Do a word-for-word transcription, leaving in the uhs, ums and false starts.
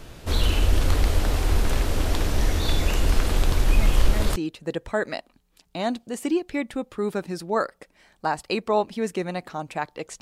To the department, and the city appeared to approve of his work. Last April, he was given a contract extension.